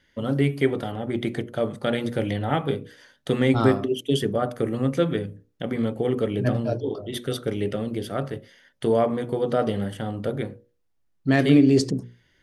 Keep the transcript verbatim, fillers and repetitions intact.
तो ना देख के बताना, अभी टिकट का अरेंज कर लेना आप। तो मैं एक बार हाँ दोस्तों से बात कर लूँ, मतलब अभी मैं कॉल कर लेता मैं हूँ बता उनको, दूंगा। डिस्कस कर लेता हूँ उनके साथ। तो आप मेरे को बता देना शाम तक। मैं अपनी ठीक। लिस्ट